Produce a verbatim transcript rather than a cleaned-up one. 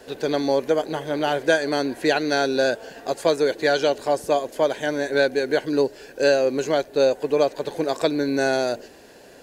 التنمر نحن بنعرف دائما في عندنا الاطفال ذوي احتياجات خاصه، اطفال احيانا بيحملوا مجموعه قدرات قد تكون اقل من